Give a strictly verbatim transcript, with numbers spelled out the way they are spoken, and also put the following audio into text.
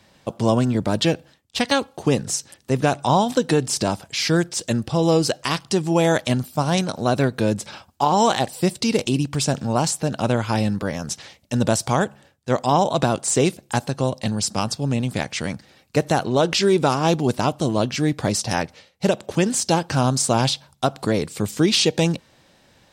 Blowing your budget? Check out Quince. They've got all the good stuff, shirts and polos, activewear, and fine leather goods, all at fifty to eighty percent less than other high-end brands. And the best part? They're all about safe, ethical, and responsible manufacturing. Get that luxury vibe without the luxury price tag. Hit up quince.com slash upgrade for free shipping.